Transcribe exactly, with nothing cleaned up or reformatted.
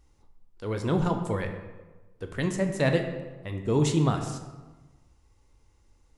There was no help for it. The prince had said it, and go she must.